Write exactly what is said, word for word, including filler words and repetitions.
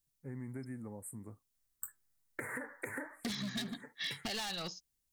Emin de değildim aslında. Helal olsun.